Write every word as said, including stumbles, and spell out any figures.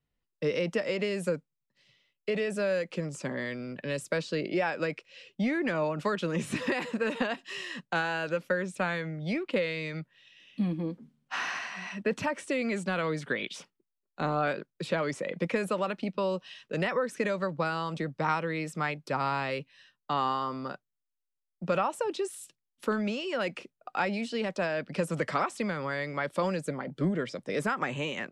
It, it it is a it is a concern, and especially yeah, like you know, unfortunately, the, uh, the first time you came, mm-hmm. the texting is not always great. Uh, shall we say, because a lot of people, the networks get overwhelmed, your batteries might die. Um, but also just for me, like I usually have to, because of the costume I'm wearing, my phone is in my boot or something. It's not my hand.